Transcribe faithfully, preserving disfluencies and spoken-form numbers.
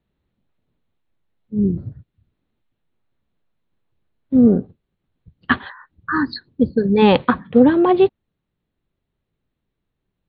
うん。うん。あ、あ、そうですね。あ、ドラマ自